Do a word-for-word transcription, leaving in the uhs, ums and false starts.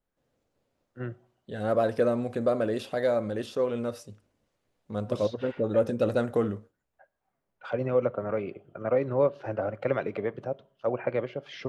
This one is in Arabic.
مم. يعني انا بعد كده ممكن بقى ما الاقيش حاجه، ما الاقيش شغل لنفسي. ما انت بص، خلاص، انت دلوقتي انت اللي هتعمل كله. خليني اقول لك انا رايي ايه. انا رايي ان هو ف- لو هنتكلم على الايجابيات بتاعته، فاول حاجه يا باشا في الشغل